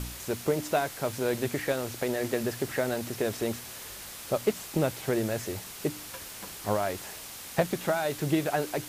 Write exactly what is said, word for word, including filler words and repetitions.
It's the print stack of the execution of the spinal detail description and this kind of things. So it's not really messy. It's all right. Have to try to give an, a